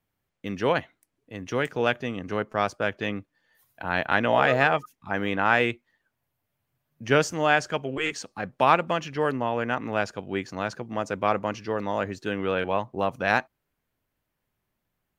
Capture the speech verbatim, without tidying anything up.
enjoy, enjoy collecting, enjoy prospecting. I, I know I have. I mean, I just in the last couple of weeks, I bought a bunch of Jordan Lawler. Not in the last couple of weeks. In the last couple of months, I bought a bunch of Jordan Lawler. He's doing really well. Love that.